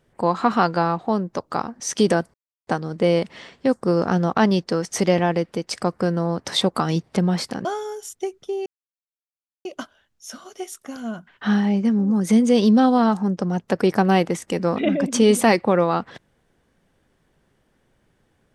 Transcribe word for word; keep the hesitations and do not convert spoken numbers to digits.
こう母が本とか好きだったので、よくあの兄と連れられて近くの図書館行ってましたね。ああ、素敵。あ、そうですか。はい。でももう全然今は本当全く行かないですけど、なんか小さい頃は